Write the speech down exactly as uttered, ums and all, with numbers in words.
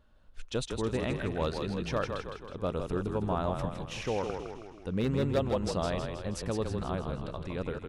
Just where the anchor was in the chart, about a third of a mile from its shore, the mainland on one side and Skeleton Island on the other.